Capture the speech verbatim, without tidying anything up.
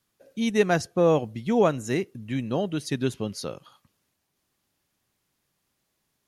Idemasport Biowanze du nom de ses deux sponsors.